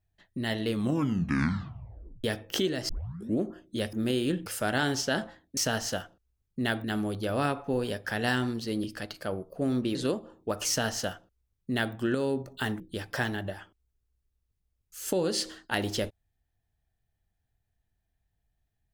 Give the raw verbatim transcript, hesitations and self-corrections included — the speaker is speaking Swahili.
na Le Monde ya kila siku ya Mail Kifaransa sasa na, na mojawapo ya kalamu zenye katika ukumbi hizo wa kisasa na Globe and ya Canada. Force alichapisha